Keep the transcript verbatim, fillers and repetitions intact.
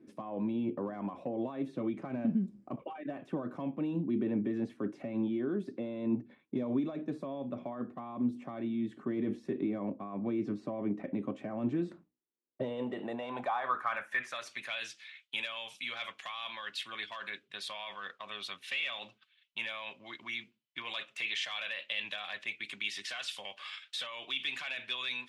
follow me around my whole life. So we kind of mm-hmm. apply that to our company. We've been in business for ten years, and, you know, we like to solve the hard problems, try to use creative, you know, uh, ways of solving technical challenges. And the name MacGyver kind of fits us because, you know, if you have a problem or it's really hard to, to solve or others have failed, you know, we, we, we would like to take a shot at it. And uh, I think we could be successful. So we've been kind of building